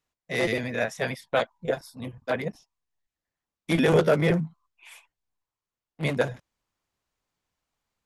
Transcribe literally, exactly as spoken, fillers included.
eh, mientras hacía mis prácticas universitarias. Y luego también, mientras